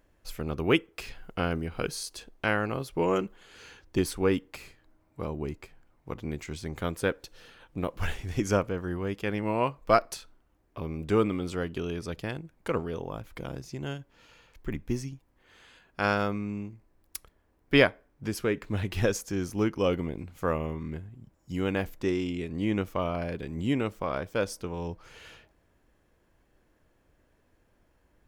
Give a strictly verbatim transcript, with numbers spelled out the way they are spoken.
For another week. I'm your host, Aaron Osborne. This week, well, week, what an interesting concept. I'm not putting these up every week anymore, but I'm doing them as regularly as I can. Got a real life, guys, you know, pretty busy. Um, but yeah, this week my guest is Luke Logerman from U N F D and Unified and Unify Festival.